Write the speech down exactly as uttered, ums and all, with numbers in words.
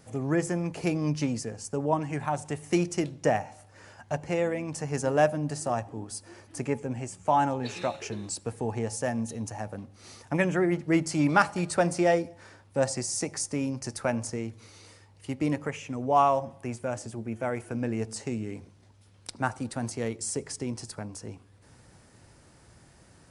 The risen King Jesus, the one who has defeated death, appearing to his eleven disciples to give them his final instructions before he ascends into heaven. I'm going to read, read to you Matthew twenty-eight, verses sixteen to twenty. If you've been a Christian a while, these verses will be very familiar to you. Matthew twenty-eight, sixteen to twenty.